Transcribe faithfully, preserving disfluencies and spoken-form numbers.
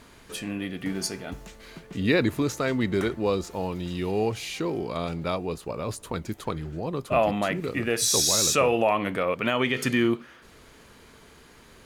Opportunity to do this again. Yeah, the first time we did it was on your show, and that was what? That was twenty twenty-one or twenty-two? Oh my, that's so, so long ago. But now we get to do